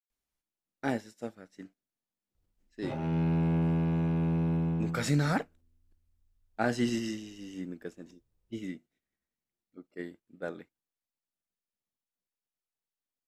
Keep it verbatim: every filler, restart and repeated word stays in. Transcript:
Ah, eso está fácil. Sí. ¿Nunca cenar? Ah, sí, sí, sí, sí, sí, sí, nunca cenar. Sí, sí, sí. Ok, dale.